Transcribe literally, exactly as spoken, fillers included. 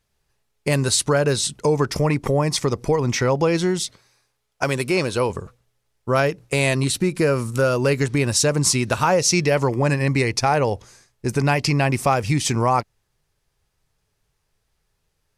and the spread is over twenty points for the Portland Trailblazers, I mean, the game is over, right? And you speak of the Lakers being a seven seed. The highest seed to ever win an N B A title is the nineteen ninety-five Houston Rockets.